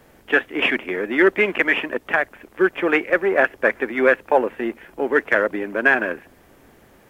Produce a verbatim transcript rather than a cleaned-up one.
Just issued here, the European Commission attacks virtually every aspect of U S policy over Caribbean bananas.